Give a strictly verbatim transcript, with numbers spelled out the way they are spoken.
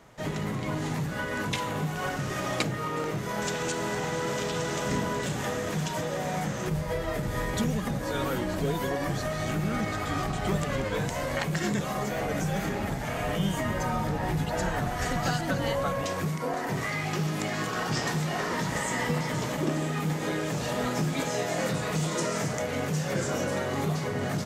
Tourne. C'est vrai, tu dois aller dans le bus. Tu tournes ton G P S. Oui, putain. C'est pas vrai.